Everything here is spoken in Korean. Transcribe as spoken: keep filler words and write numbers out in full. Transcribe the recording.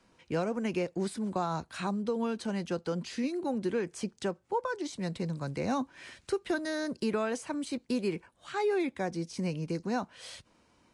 여러분에게 웃음과 감동을 전해주었던 주인공들을 직접 뽑아주시면 되는 건데요. 투표는 일월 삼십일일 화요일까지 진행이 되고요.